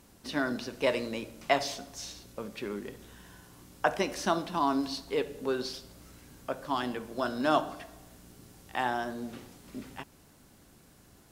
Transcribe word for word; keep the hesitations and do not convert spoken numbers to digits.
in terms of getting the essence of Julia. I think sometimes it was a kind of one note, and